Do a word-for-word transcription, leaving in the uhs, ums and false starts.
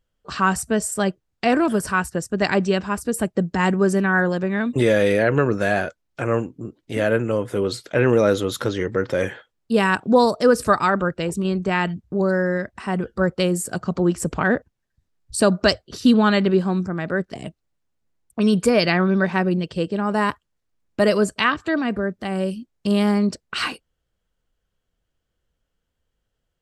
hospice, like, I don't know if it was hospice, but the idea of hospice, like the bed was in our living room. Yeah, yeah, I remember that. I don't, yeah, I didn't know if it was, I didn't realize it was because of your birthday. Yeah, well, it was for our birthdays. Me and Dad were, had birthdays a couple weeks apart. So, but he wanted to be home for my birthday. And he did. I remember having the cake and all that. But it was after my birthday. And I,